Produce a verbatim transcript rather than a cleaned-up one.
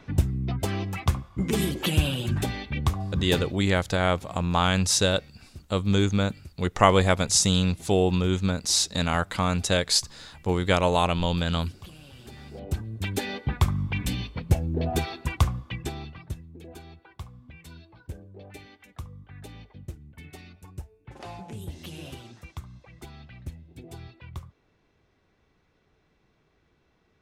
B-game. Idea that we have to have a mindset of movement. We probably haven't seen full movements in our context, but we've got a lot of momentum.